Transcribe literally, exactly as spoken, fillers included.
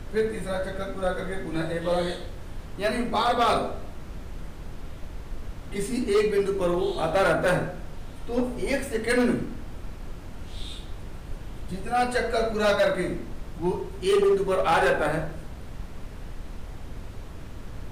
फिर तीसरा चक्कर पूरा करके पुनः ए पर आ गए। यानी बार बार किसी एक बिंदु पर वो आता रहता है। तो एक सेकंड में जितना चक्कर पूरा करके वो ए बिंदु पर आ जाता है,